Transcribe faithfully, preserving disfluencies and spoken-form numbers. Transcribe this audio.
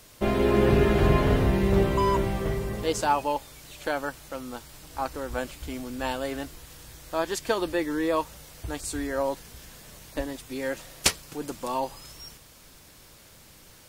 Hey Salvo, it's Trevor from the Outdoor Adventure Team with Matt Laven. I uh, just killed a big Rio, nice three year old, ten inch beard with the bow.